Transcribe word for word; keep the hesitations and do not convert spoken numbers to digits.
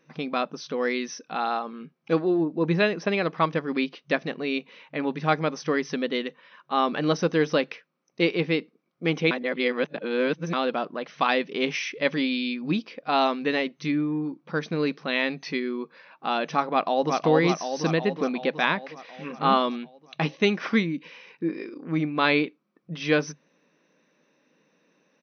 talking about the stories. Um, we'll, we'll be sending, sending out a prompt every week, definitely, and we'll be talking about the stories submitted. Um, unless if there's like, if it maintains out about like five-ish every week, um, then I do personally plan to uh, talk about all the about stories all, all the, submitted all the, when we get the, back. Mm-hmm. Um, I think we we might just